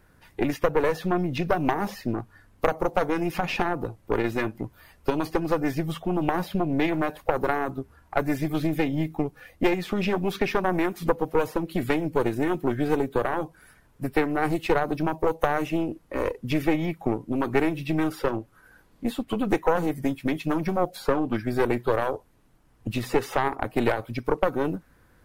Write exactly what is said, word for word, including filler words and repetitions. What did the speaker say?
ele estabelece uma medida máxima para propaganda em fachada, por exemplo. Então nós temos adesivos com no máximo meio metro quadrado, adesivos em veículo, e aí surgem alguns questionamentos da população que vem, por exemplo, o juiz eleitoral determinar a retirada de uma plotagem é, de veículo, numa grande dimensão. Isso tudo decorre, evidentemente, não de uma opção do juiz eleitoral de cessar aquele ato de propaganda,